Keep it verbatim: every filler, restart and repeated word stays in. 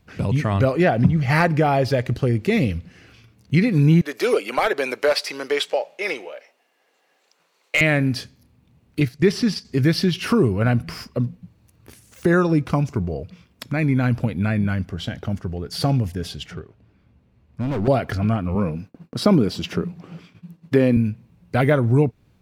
Beltran. You, Bel- yeah, I mean, you had guys that could play the game. You didn't need to do it. You might have been the best team in baseball anyway. And if this is if this is true, and I'm, I'm fairly comfortable, ninety-nine point nine nine percent comfortable that some of this is true. I don't know what, because I'm not in the room, but some of this is true. Then I got a real